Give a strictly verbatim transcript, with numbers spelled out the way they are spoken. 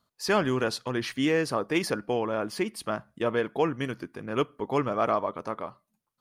Sealjuures oli Chiesa teisel poolajal seitsme ja veel kolm minutit enne lõppu kolme väravaga taga.